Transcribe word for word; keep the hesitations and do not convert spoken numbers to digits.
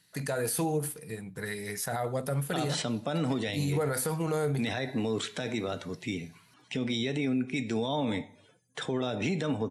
práctica de surf entre esa agua tan आप fría. संपन्न हो Y जाएंगे। bueno, eso es uno de mis निहायत मूर्खता की बात होती है, क्योंकि यदि उनकी दुआओं में थोड़ा भी दम हो